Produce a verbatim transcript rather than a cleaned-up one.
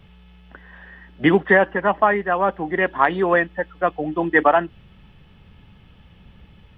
미국 제약회사 파이자와 독일의 바이오엔테크가 공동 개발한